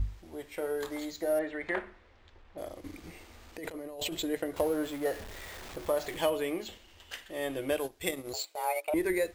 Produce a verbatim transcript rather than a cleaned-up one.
which are these guys right here. Um, they come in all sorts of different colors. You get the plastic housings and the metal pins. You either get